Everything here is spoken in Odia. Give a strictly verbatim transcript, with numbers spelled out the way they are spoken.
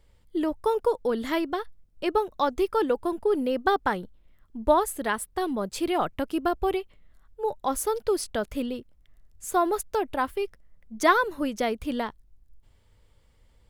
ଲୋକଙ୍କୁ ଓହ୍ଲାଇବା ଏବଂ ଅଧିକ ଲୋକଙ୍କୁ ନେବା ପାଇଁ ବସ୍ ରାସ୍ତା ମଝିରେ ଅଟକିବା ପରେ ମୁଁ ଅସନ୍ତୁଷ୍ଟ ଥିଲି। ସମସ୍ତ ଟ୍ରାଫିକ୍ ଜାମ୍ ହୋଇଯାଇଥିଲା।